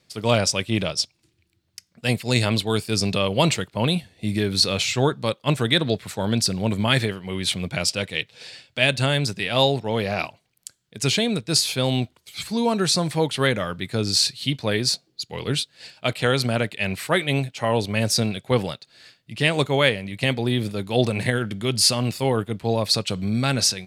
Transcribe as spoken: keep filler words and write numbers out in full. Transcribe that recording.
the glass like he does. Thankfully, Hemsworth isn't a one-trick pony. He gives a short but unforgettable performance in one of my favorite movies from the past decade, Bad Times at the El Royale. It's a shame that this film flew under some folks' radar because he plays, spoilers, a charismatic and frightening Charles Manson equivalent. You can't look away, and you can't believe the golden-haired good son Thor could pull off such a menacing,